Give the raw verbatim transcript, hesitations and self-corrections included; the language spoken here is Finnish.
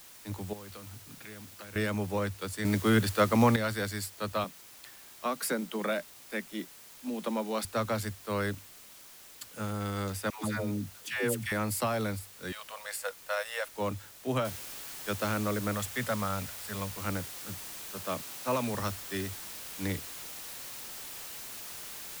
niin kuin voiton riemu, tai riemuvoitto. Siinä niin kuin yhdistyy aika moni asia. Siis tota, Accenture teki muutama vuosi takaisin toi öö, semmoisen J F K on Silence-jutun, missä tämä J F K:n puhe, jota hän oli menossa pitämään silloin, kun hänet tota, salamurhattiin, niin